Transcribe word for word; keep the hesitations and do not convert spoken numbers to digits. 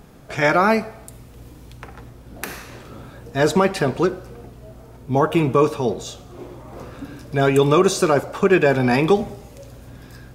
Cat eye as my template, marking both holes. Now you'll notice that I've put it at an angle